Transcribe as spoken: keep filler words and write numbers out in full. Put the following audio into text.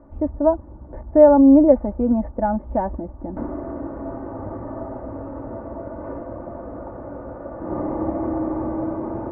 в целом, ни для соседних стран в частности.